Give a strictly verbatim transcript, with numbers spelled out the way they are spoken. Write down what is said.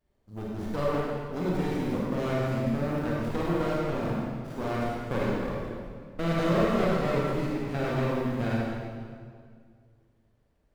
was discovered in addition of flags and turned at discover dot com slash photo. And I love that about a piece of catalog that